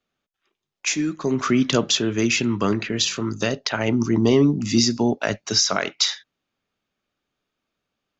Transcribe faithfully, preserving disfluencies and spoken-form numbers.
Two concrete observation bunkers from that time remain visible at the site.